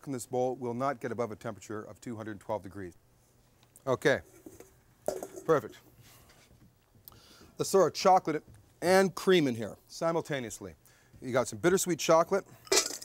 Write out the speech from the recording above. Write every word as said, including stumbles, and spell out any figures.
in this bowl will not get above a temperature of two hundred twelve degrees. Okay, perfect. Let's throw our chocolate and cream in here simultaneously. You got some bittersweet chocolate,